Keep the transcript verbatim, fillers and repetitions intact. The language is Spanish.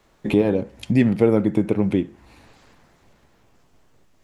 ¿Qué era? Dime, perdón que te interrumpí.